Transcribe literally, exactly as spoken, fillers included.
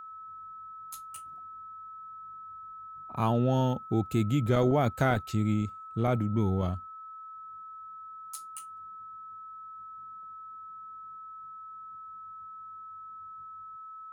Àwọn òkè gíga wà káàkiri ládùúgbò wa.